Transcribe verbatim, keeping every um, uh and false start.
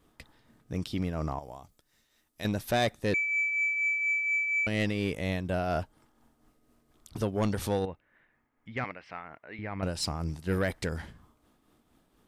than Kimi no Na wa. And the fact that Annie and uh, the wonderful Yamada-san, Yamada-san, the director,